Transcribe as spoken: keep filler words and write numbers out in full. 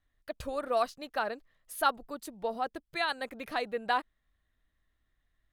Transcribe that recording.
ਕਠੋਰ ਰੋਸ਼ਨੀ ਕਾਰਨ ਸਭ ਕੁੱਝ ਬਹੁਤ ਭਿਆਨਕ ਦਿਖਾਈ ਦਿੰਦਾ ਹੈ।